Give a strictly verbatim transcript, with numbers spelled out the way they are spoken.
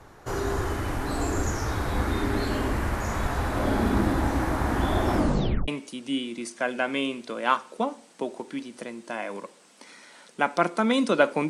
Di riscaldamento e acqua, poco più di trenta euro. L'appartamento da condividere